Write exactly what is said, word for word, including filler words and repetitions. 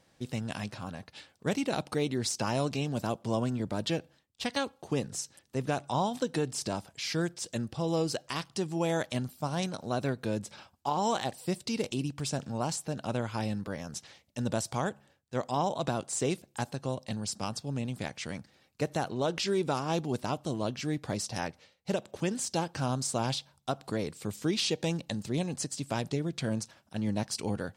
Everything iconic. Ready to upgrade your style game without blowing your budget? Check out Quince. They've got all the good stuff, shirts and polos, activewear and fine leather goods, all at fifty to eighty percent less than other high-end brands. And the best part? They're all about safe, ethical and responsible manufacturing. Get that luxury vibe without the luxury price tag. Hit up quince.com slash upgrade for free shipping and three sixty-five day returns on your next order.